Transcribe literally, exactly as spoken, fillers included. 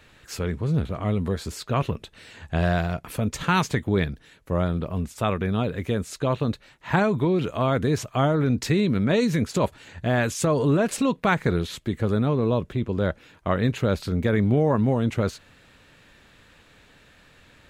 Exciting, wasn't it? Ireland versus Scotland. Uh, a fantastic win for Ireland on Saturday night against Scotland. How good are this Ireland team? Amazing stuff. Uh, so let's look back at it, because I know that a lot of people there are interested in getting more and more interested